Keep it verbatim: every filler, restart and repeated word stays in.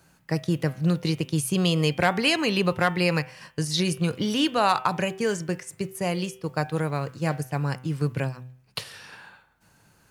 какие-то внутри такие семейные проблемы, либо проблемы с жизнью, либо обратилась бы к специалисту, которого я бы сама и выбрала.